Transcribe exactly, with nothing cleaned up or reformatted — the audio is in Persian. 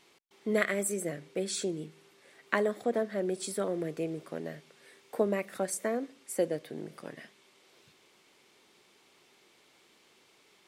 نه عزیزم، بشینیم. الان خودم همه چیزو آماده میکنم. کمک خواستم صداتون میکنم.